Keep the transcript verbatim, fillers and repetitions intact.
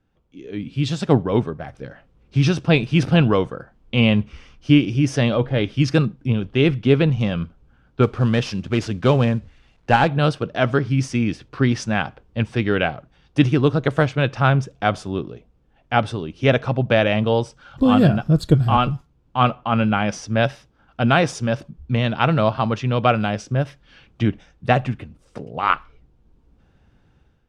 he's just like a rover back there. He's just playing. He's playing rover, and he he's saying, okay, he's gonna, you know, they've given him the permission to basically go in, diagnose whatever he sees pre-snap, and figure it out. Did he look like a freshman at times? Absolutely, absolutely. He had a couple bad angles. Well, on, yeah, that's gonna happen. on on on Ainias Smith. Ainias Smith, man, I don't know how much you know about Ainias Smith, dude. That dude can fly.